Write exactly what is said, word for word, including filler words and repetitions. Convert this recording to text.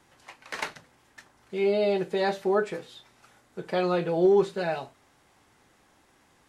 And a fast fortress, but kind of like the old style.